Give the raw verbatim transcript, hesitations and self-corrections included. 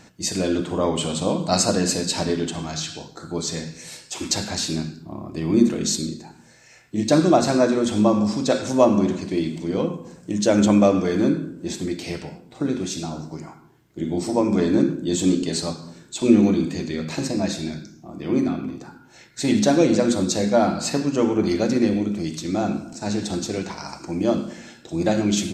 이스라엘로 돌아오셔서 나사렛에 자리를 정하시고 그곳에 정착하시는 어, 내용이 들어있습니다. 일 장도 마찬가지로 전반부, 후자, 후반부 이렇게 되어 있고요. 일 장 전반부에는 예수님의 계보, 톨레도시 나오고요. 그리고 후반부에는 예수님께서 성령으로 잉태되어 탄생하시는 어, 내용이 나옵니다. 그래서 일 장과 이 장 전체가 세부적으로 네 가지 내용으로 되어 있지만 사실 전체를 다 보면 동일한 형식으로